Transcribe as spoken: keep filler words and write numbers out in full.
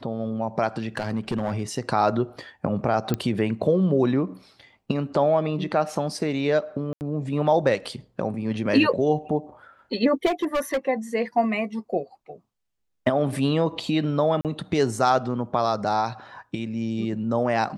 Então, um prato de carne que não é ressecado. É um prato que vem com molho. Então, a minha indicação seria um, um vinho Malbec. É um vinho de médio e corpo. O, e o que é que você quer dizer com médio corpo? É um vinho que não é muito pesado no paladar. Ele não é